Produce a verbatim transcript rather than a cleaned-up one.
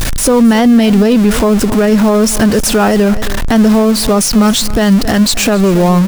So men made way before the grey horse and its rider, and the horse was much spent and travel-worn.